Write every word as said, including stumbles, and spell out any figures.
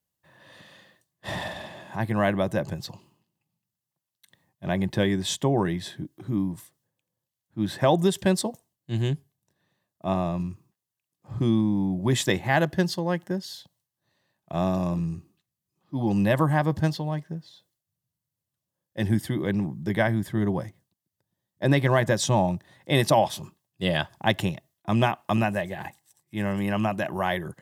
I can write about that pencil. And I can tell you the stories who, who've who's held this pencil, mm-hmm. um, who wish they had a pencil like this, um, who will never have a pencil like this, and who threw and the guy who threw it away. And they can write that song, and it's awesome. Yeah, I can't. I'm not. I'm not that guy. You know what I mean? I'm not that writer.